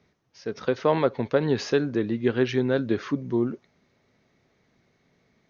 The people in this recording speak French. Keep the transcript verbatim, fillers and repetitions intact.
Cette réforme accompagne celle des ligues régionales de football.